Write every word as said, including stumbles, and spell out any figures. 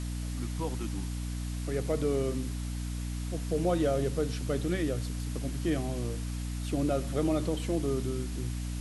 le port de dose. Il n'y a pas de... Pour moi, il y a, il y a pas, je ne suis pas étonné, c'est pas compliqué. Hein. Si on a vraiment l'intention de, de, de